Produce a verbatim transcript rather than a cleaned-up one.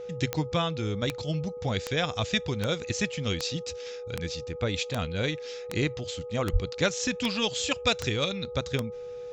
des copains de my chromebook point f r a fait peau neuve et c'est une réussite. Euh, n'hésitez pas à y jeter un œil. Et pour soutenir le podcast, c'est toujours sur Patreon. Patreon.